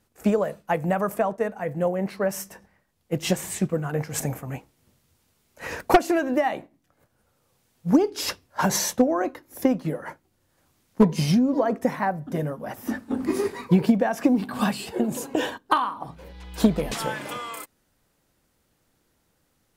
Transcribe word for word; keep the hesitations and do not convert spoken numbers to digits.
Feel it. I've never felt it. I have no interest. It's just super not interesting for me. Question of the day. Which historic figure would you like to have dinner with? You keep asking me questions, I'll keep answering them.